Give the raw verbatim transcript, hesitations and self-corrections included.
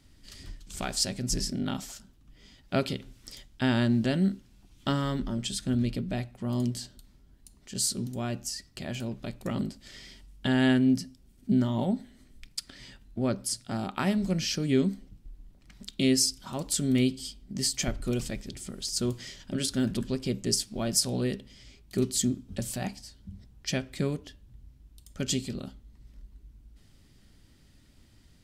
Five seconds is enough. Okay, and then um, I'm just gonna make a background, just a white casual background. And now what uh, I am gonna show you is how to make this trap code effect at first. So I'm just gonna duplicate this white solid, go to effect, trap code, particular.